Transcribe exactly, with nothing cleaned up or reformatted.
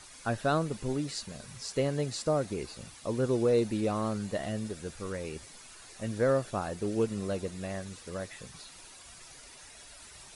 I found the policeman standing stargazing a little way beyond the end of the parade, and verified the wooden-legged man's directions.